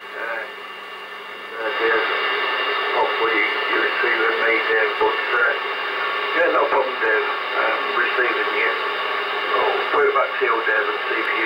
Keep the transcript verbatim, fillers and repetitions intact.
Hopefully you receive with me, Dave, but uh, yeah, no problem, Dave. I'm receiving you. I'll put it back to you, Dave, and see if you